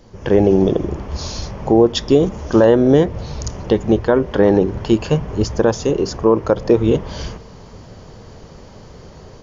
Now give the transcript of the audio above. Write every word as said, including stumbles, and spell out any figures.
Training में, coach के claim में टेक्निकल ट्रेनिंग। ठीक है, इस तरह से स्क्रॉल करते हुए